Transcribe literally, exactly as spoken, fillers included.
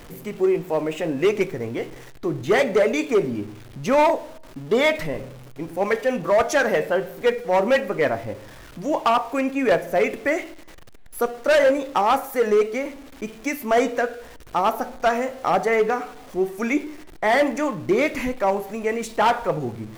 इसकी पूरी इंफॉर्मेशन लेके करेंगे। तो जैक दिल्ली के लिए जो डेट है, इंफॉर्मेशन ब्रोचर है, सर्टिफिकेट फॉर्मेट वगैरह है, वो आपको इनकी वेबसाइट पे सत्रह यानी आज से लेके इक्कीस मई तक आ सकता है, आ जाएगा होपफुली। एंड जो डेट है काउंसलिंग यानी स्टार्ट कब होगी